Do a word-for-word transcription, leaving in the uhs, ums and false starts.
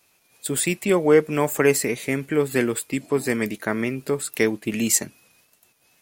Su sitio web no ofrece ejemplos de los tipos de medicamentos que utilizan.